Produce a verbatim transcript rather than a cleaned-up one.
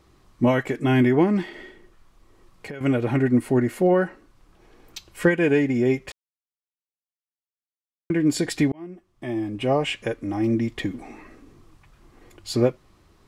Mark at ninety-one, Kevin at one hundred forty-four, Fred at eighty-eight, one hundred sixty-one, and Josh at ninety-two. So that